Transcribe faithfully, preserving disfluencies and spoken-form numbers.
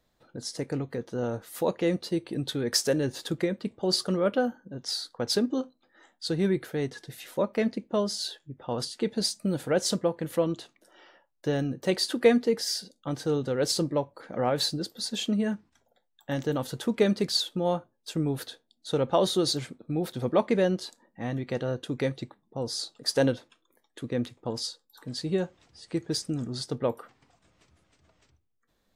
let's take a look at uh, for GameTick into extended to GameTick post converter. It's quite simple. So here we create the for GameTick posts, we power sticky piston with a redstone block in front. Then it takes two GameTicks until the redstone block arrives in this position here. And then after two GameTicks more, it's removed. So the power source is removed with a block event, and we get a two GameTick pulse, extended two GameTick pulse. As you can see here, sticky piston loses the block.